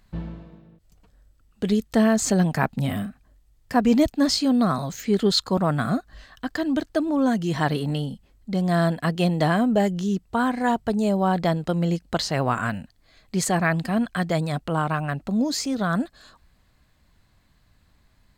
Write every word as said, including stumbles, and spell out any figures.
Berita selengkapnya. Kabinet Nasional Virus Corona akan bertemu lagi hari ini dengan agenda bagi para penyewa dan pemilik persewaan. Disarankan adanya pelarangan pengusiran